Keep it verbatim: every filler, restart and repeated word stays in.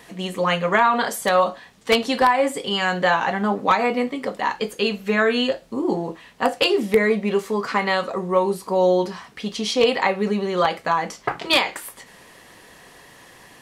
these lying around. So thank you guys, and uh, I don't know why I didn't think of that. It's a very, ooh, that's a very beautiful kind of rose gold peachy shade. I really, really like that. Next.